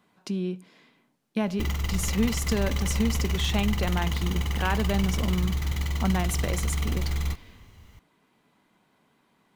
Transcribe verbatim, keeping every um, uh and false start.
die, ja, die, das, höchste, das höchste Geschenk der Magie, gerade wenn es um Online-Spaces geht.